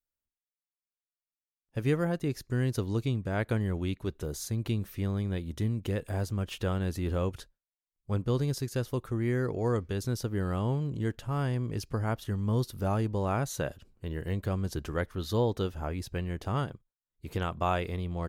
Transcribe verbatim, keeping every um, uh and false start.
Have you ever had the experience of looking back on your week with the sinking feeling that you didn't get as much done as you'd hoped? When building a successful career or a business of your own, your time is perhaps your most valuable asset, and your income is a direct result of how you spend your time. You cannot buy any more